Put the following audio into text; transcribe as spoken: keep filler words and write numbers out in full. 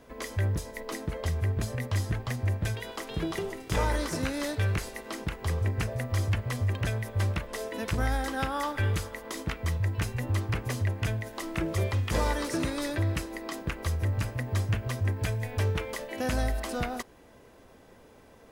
What is it they burn on? What is it they left us?